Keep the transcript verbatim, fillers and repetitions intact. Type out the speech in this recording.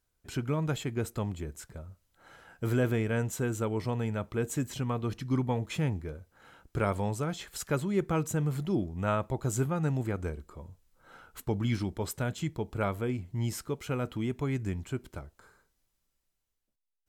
Przygląda się gestom dziecka. W lewej ręce założonej na plecy trzyma dość grubą księgę, prawą zaś wskazuje palcem w dół na pokazywane mu wiaderko. W pobliżu postaci po prawej nisko przelatuje pojedynczy ptak.